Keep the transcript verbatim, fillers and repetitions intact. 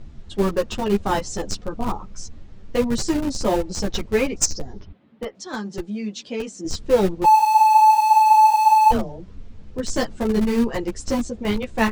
were but twenty-five cents per box. They were soon sold to such a great extent that tons of huge cases filled with were sent from the new and extensive manufacturing